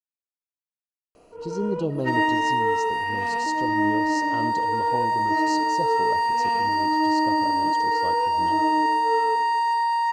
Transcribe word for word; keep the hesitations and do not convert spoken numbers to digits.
It is in the domain of disease that the most strenuous and, on the whole, the most successful efforts have been made to discover a menstrual cycle in men.